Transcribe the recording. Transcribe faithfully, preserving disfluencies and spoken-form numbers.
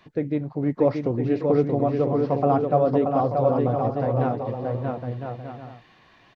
প্রত্যেকদিন খুবই কষ্ট, বিশেষ করে তোমার যখন সকাল আটটা বাজে ক্লাস ধরা লাগে, তাই না?